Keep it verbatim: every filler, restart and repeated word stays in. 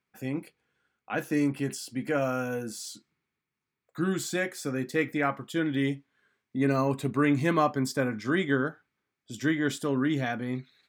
I think. I think it's because Gru's sick, so they take the opportunity, you know, to bring him up instead of Driedger, because Driedger's still rehabbing.